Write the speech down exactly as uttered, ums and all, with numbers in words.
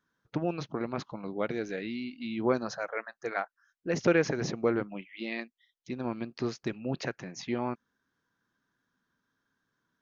tuvo unos problemas con los guardias de ahí y bueno, o sea, realmente la, la historia se desenvuelve muy bien, tiene momentos de mucha tensión.